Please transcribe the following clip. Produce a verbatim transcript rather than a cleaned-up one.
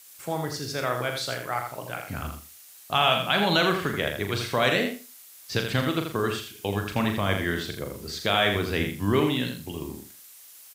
performances at our website, rock hall dot com. Uh, I will never forget. It was Friday, September the first, over twenty-five years ago. The sky was a brilliant blue.